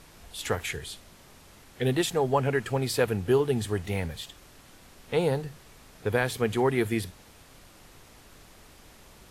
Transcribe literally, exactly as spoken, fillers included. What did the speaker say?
structures. An additional one hundred twenty-seven buildings were damaged, and the vast majority of these